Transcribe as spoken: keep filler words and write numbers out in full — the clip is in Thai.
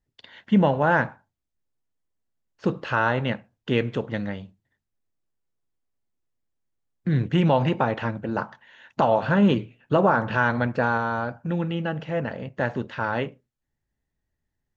พี่มองว่าสุดท้ายเนี่ยเกมจบยังไง อืมพี่มองที่ปลายทางเป็นหลักต่อให้ระหว่างทางมันจะนู่นนี่นั่นแค่ไหนแต่สุดท้าย